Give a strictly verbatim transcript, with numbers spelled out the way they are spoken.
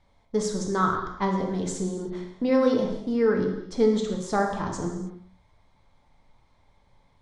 This was not, as it may seem, merely a theory tinged with sarcasm.